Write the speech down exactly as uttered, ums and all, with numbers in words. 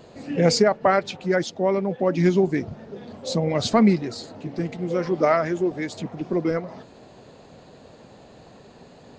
Essa é a parte que a escola não pode resolver. São as famílias que têm que nos ajudar a resolver esse tipo de problema.